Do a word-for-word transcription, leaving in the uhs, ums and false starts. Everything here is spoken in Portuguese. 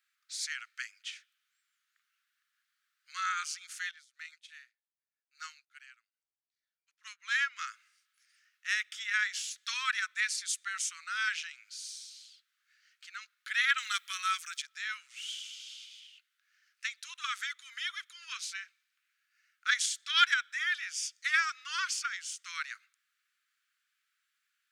serpente. Mas, infelizmente, não creram. O problema é que a história desses personagens que não creram na palavra de Deus tem tudo a ver comigo e com você. A história deles é a nossa história.